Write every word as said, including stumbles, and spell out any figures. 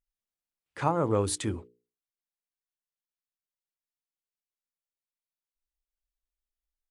Kara rose too.